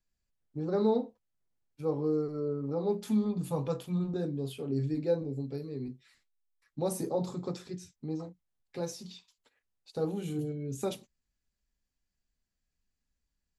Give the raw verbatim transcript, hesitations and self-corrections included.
Mais vraiment, genre, euh, vraiment tout le monde, enfin, pas tout le monde aime, bien sûr, les véganes ne vont pas aimer, mais moi, c'est entrecôte frites maison, classique. Je t'avoue, je, ça, je